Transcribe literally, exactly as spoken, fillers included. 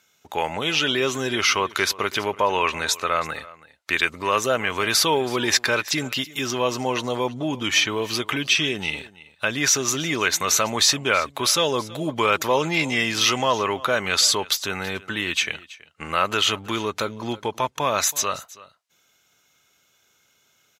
комы железной решеткой с противоположной стороны. Перед глазами вырисовывались картинки из возможного будущего в заключении. Алиса злилась на саму себя, кусала губы от волнения и сжимала руками собственные плечи. Надо же было так глупо попасться.